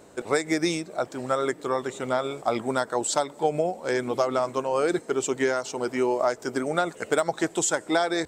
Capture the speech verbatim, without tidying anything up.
requerir al Tribunal Electoral Regional alguna causal como eh, notable abandono de deberes, pero eso queda sometido a este tribunal. Esperamos que esto se aclare